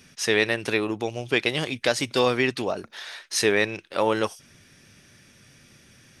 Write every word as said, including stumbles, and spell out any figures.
Se ven entre grupos muy pequeños y casi todo es virtual. Se ven o en los